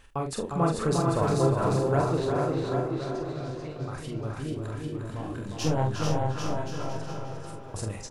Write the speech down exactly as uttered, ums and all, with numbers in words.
I took my prison Bible and read Matthew, Matthew, Mark, John, John, John, wasn't it?